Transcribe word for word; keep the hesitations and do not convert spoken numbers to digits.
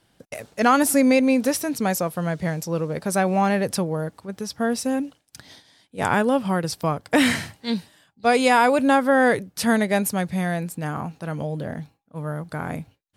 it honestly made me distance myself from my parents a little bit because I wanted it to work with this person. Yeah, I love hard as fuck. mm. But yeah, I would never turn against my parents now that I'm older over a guy.